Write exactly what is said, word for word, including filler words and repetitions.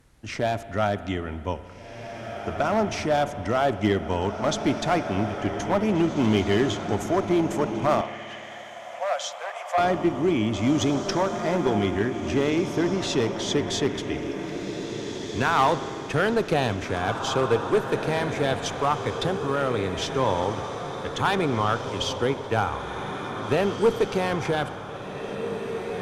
Shaft drive gear and boat. The balance shaft drive gear boat must be tightened to twenty newton meters or fourteen foot pounds, plus thirty-five degrees using torque angle meter J thirty-six six sixty. Now, turn the camshaft so that with the camshaft sprocket temporarily installed, the timing mark is straight down. Then with the camshaft